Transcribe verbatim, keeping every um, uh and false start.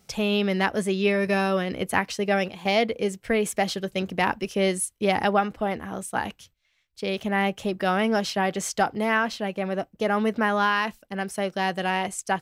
team, and that was a year ago, and it's actually going ahead, is pretty special to think about because, yeah, at one point I was like, gee, can I keep going or should I just stop now? Should I get, with, get on with my life? And I'm so glad that I stuck